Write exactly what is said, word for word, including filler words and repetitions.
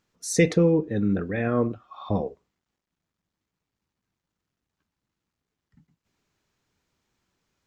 Settle in the round hole.